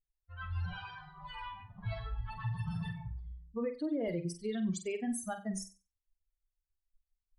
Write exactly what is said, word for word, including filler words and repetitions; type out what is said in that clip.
Во Викторија е регистриран уште еден смртен